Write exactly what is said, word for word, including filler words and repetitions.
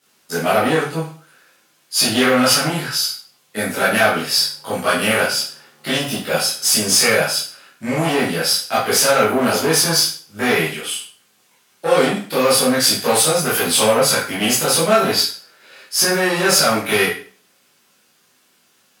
de mar abierto, siguieron las amigas, entrañables, compañeras, críticas, sinceras, muy ellas, a pesar algunas veces de ellos. Hoy todas son exitosas, defensoras, activistas o madres. Sé de ellas aunque